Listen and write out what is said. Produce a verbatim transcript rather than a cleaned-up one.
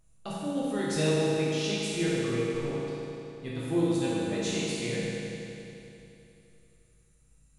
A fool, for example, thinks Shakespeare a great poet, yet the fool has never met Shakespeare.